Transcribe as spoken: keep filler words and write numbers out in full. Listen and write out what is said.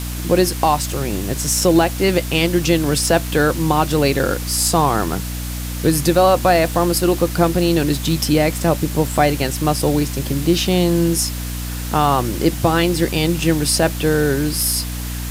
What is ostarine? It's a selective androgen receptor modulator, S A R M. It was developed by a pharmaceutical company known as G T X to help people fight against muscle wasting conditions. Um, it binds your androgen receptors.